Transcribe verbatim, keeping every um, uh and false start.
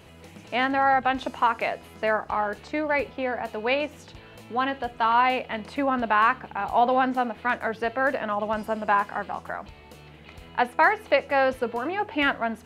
And there are a bunch of pockets. There are two right here at the waist, one at the thigh, and two on the back. Uh, all the ones on the front are zippered, and all the ones on the back are Velcro. As far as fit goes, the Bormio pant runs